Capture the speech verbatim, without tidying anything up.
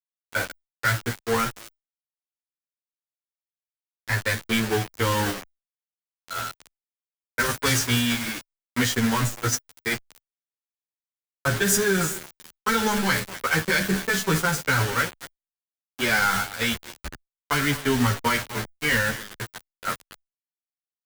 uh, practice for us, and then he will go uh, whatever place he mission wants us to take. But this is quite a long way. But I, I can potentially fast travel, right? Yeah, I, if I refuel my bike from here,